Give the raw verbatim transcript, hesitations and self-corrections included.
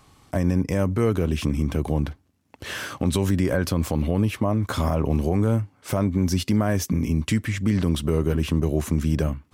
einen eher bürgerlichen Hintergrund. Und so wie die Eltern von Honigmann, Kral und Runge, fanden sich die meisten in typisch bildungsbürgerlichen Berufen wieder.